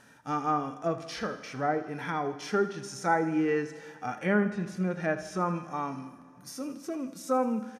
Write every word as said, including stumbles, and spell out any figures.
uh, uh, of church, right? And how church and society is. Uh, Arrington Smith had some, um, some, some, some